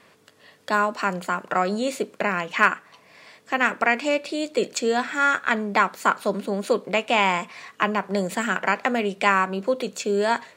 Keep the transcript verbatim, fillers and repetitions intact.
เก้าพันสามร้อยยี่สิบ รายค่ะขณะประเทศที่ติดเชื้อห้าอันดับสะสมสูงสุดได้แก่อันดับหนึ่งสหรัฐอเมริกามีผู้ติดเชื้อ